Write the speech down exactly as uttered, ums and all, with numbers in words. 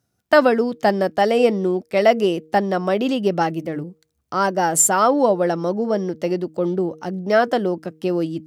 ಹೆತ್ತವಳು ತನ್ನ ತಲೆಯನ್ನು ಕೆಳಗೆ ತನ್ನ ಮಡಿಲಿಗೆ ಬಾಗಿದಳು. ಆಗ ಸಾವು ಅವಳ ಮಗುವನ್ನು ತೆಗೆದುಕೊಂಡು ಅಜ್ಞಾತ ಲೋಕಕ್ಕೆ ಒಯ್ಯಿತು.